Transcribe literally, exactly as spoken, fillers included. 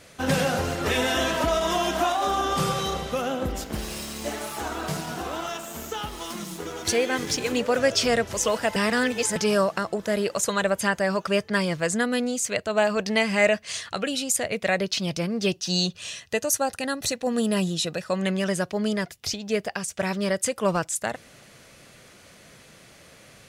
Přeji vám příjemný podvečer, poslouchat Hrání Radio a úterý dvacátého osmého května je ve znamení Světového dne her a blíží se i tradičně Den dětí. Tyto svátky nám připomínají, že bychom neměli zapomínat třídit a správně recyklovat staré